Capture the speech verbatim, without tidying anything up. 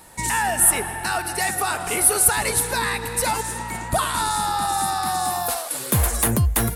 Esse é o D J Fabrício Satisfaction.